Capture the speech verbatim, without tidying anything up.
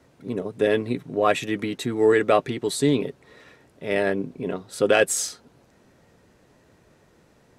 you know, then he, why should he be too worried about people seeing it? And, you know, so that's,